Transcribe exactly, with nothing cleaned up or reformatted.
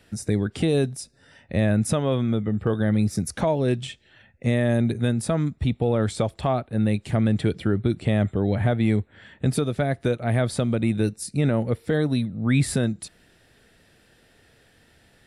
since they were kids, and some of them have been programming since college. And then some people are self-taught and they come into it through a boot camp or what have you. And so the fact that I have somebody that's, you know, a fairly recent